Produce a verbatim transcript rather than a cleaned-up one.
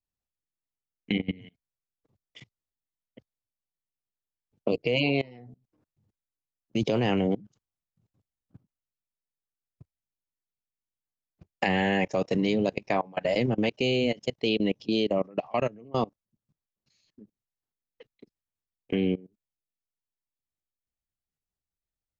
Ừm. Rồi cái đi chỗ nào nữa? À, cầu tình yêu là cái cầu mà để mà mấy cái trái tim này kia đỏ đỏ rồi đúng không? Ừ.